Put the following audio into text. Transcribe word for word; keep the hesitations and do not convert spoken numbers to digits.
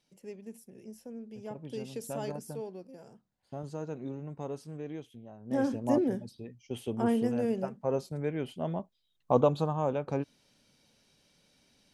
getirebilirsiniz. İnsanın bir E tabii yaptığı canım, işe sen saygısı zaten olur ya. sen zaten ürünün parasını veriyorsun yani. Neyse, Heh, değil mi? malzemesi, şusu, busu, Aynen yani öyle. sen parasını veriyorsun ama adam sana hala